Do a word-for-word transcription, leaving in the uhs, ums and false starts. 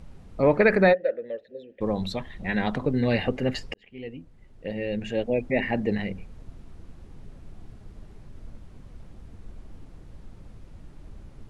هو كده كده هيبدأ بمارتينيز وترام، صح؟ يعني اعتقد ان هو هيحط نفس التشكيلة دي. آه، مش هيغير فيها حد نهائي.